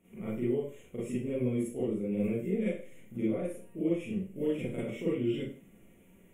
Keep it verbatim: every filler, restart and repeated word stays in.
от его повседневного использования. На деле девайс очень-очень хорошо лежит